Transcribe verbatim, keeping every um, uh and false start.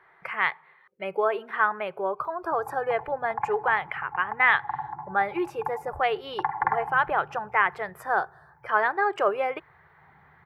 看，美国银行美国空头策略部门主管卡巴纳，我们预期这次会议不会发表重大政策，考量到九月